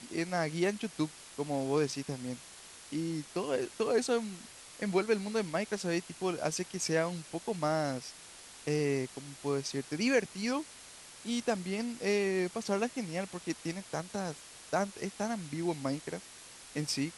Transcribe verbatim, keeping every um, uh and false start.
en una guía en YouTube, como vos decís también. Y todo, e- todo eso en- envuelve el mundo de Minecraft, ¿sabes? Tipo, hace que sea un poco más, eh, ¿cómo puedo decirte? Divertido y también eh, pasarla genial porque tiene tantas, tan, es tan ambiguo Minecraft en sí